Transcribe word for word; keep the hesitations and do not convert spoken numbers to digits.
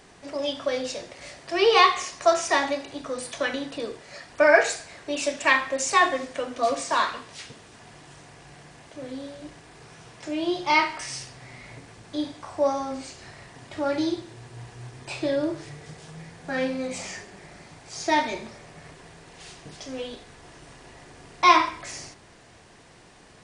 Equation. three x plus seven equals twenty-two. First, we subtract the seven from both sides. three x equals twenty-two minus seven. three x